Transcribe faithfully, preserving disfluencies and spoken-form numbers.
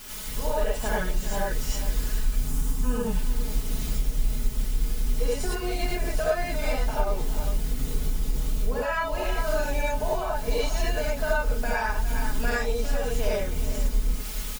Oh, that stomach hurts. Mm. It's too many different stories being told. When I went to the airport, it should have been covered by my insurance carrier.